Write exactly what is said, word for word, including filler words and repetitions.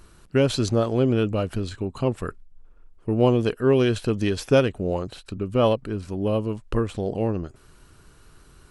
Dress is not limited by physical comfort, for one of the earliest of the aesthetic wants to develop is the love of personal ornament.